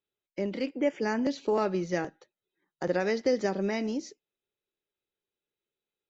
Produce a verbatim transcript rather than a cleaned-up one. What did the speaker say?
Enric de Flandes fou avisat, a través dels armenis,